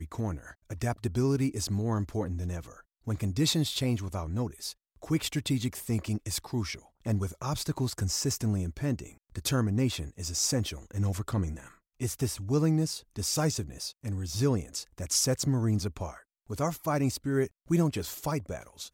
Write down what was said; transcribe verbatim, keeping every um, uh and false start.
corner, adaptability is more important than ever. When conditions change without notice, quick strategic thinking is crucial. And with obstacles consistently impending, determination is essential in overcoming them. It's this willingness, decisiveness, and resilience that sets Marines apart. With our fighting spirit, we don't just fight battles,